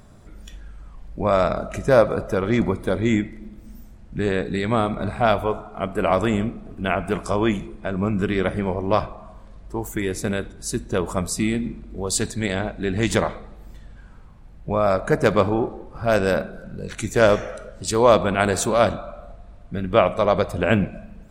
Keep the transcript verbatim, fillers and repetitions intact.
وكتاب الترغيب والترهيب للإمام الحافظ عبد العظيم بن عبد القوي المنذري رحمه الله، توفي سنة ستة وخمسين وستمائة للهجرة، وكتبه هذا الكتاب جوابا على سؤال من بعض طلبة العلم